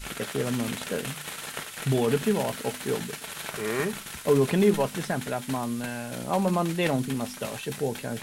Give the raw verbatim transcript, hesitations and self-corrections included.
negativa mönster. Både privat och jobbigt. Mm. Och då kan det ju vara till exempel att man, ja, men man, det är någonting man stör sig på kanske.